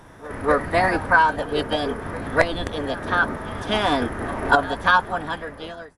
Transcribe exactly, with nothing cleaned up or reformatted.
We're very proud that we've been rated in the top ten of the top one hundred dealers.